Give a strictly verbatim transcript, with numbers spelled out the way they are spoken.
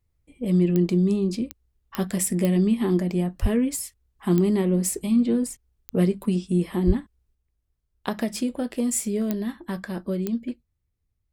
emirundi mingi hakasigaramu ihanga rya Paris hamwe na Los Angeles barikwihiihana. Akakiiko ak'ensi yoona aka Olympic